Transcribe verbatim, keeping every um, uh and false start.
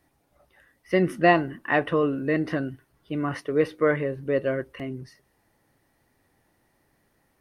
Since then I've told Linton he must whisper his bitter things.